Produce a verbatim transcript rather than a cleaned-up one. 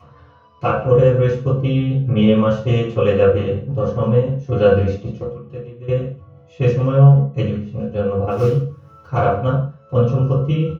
তারপরে বৃহস্পতি মে মাসে চলে যাবে দশমে, সোজা দৃষ্টি চতুর্থে দিবে। সে সময়ও এডুকেশনের জন্য ভালোই, খারাপ না। পঞ্চমপতি